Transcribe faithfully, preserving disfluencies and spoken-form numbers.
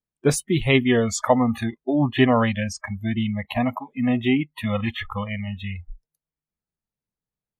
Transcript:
This behavior is common to all generators converting mechanical energy to electrical energy.